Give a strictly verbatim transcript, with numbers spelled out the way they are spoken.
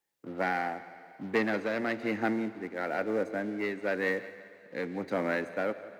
و به نظر من که همین قلعه رو اصلا یه ذره متمایزتر